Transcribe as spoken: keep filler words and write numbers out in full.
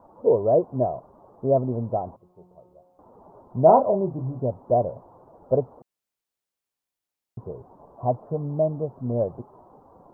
Cool, right? No. We haven't even gotten to the cool part yet. Not only did he get better, but its had tremendous merit.